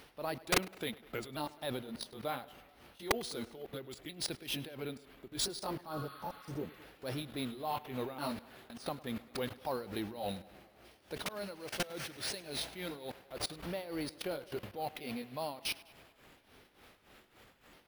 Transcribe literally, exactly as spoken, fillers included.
but I don't think there's enough evidence for that. She also thought there was insufficient evidence that this is some kind of accident where he'd been larking around and something went horribly wrong. The coroner referred to the singer's funeral at Saint Mary's Church at Bocking in March.